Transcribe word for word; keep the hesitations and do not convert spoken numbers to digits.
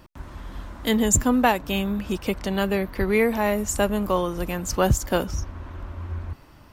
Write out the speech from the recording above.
In his comeback game, he kicked another career-high seven goals against West Coast.